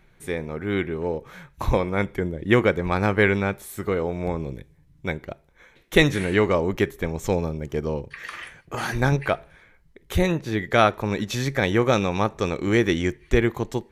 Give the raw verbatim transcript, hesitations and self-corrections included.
生のルールをこうなんていうんだヨガで学べるなってすごい思うのね。なんかケンジのヨガを受けててもそうなんだけど、うわなんかケンジがこのいちじかんヨガのマットの上で言ってることっ